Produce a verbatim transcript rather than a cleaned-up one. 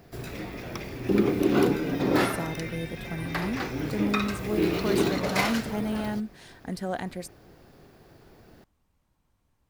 Saturday the twenty-ninth, the moon is void of course from nine ten a m until it enters